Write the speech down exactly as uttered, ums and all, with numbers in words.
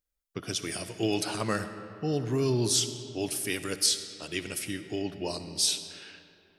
Because we have old hammer, old rules, old favourites, and even a few old ones.